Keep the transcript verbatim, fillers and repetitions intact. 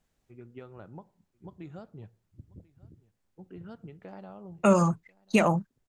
dần dần lại mất mất đi hết nhỉ, mất đi hết những cái đó luôn. Ờ, kiểu